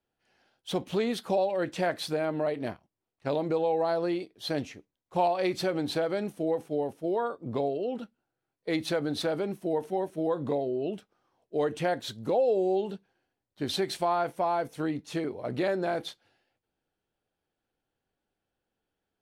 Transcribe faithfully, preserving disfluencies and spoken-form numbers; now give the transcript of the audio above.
So please call or text them right now. Tell them Bill O'Reilly sent you. Call eight seven seven, four four four, GOLD, eight seven seven, four four four, GOLD, or text GOLD to six five five three two. Again, that's